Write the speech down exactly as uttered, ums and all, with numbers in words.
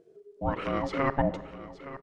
What has happened?